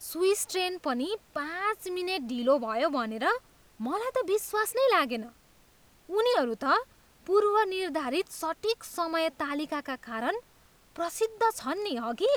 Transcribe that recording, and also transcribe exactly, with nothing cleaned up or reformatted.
Swiss train पनि पाँच minute ढिलो भयो भनेर मलाई त विश्वास नै लागेन। उनीहरू त पूर्वनिर्धारित सटिक समय तालिकाका कारण प्रसिद्ध छन् नि, हगि?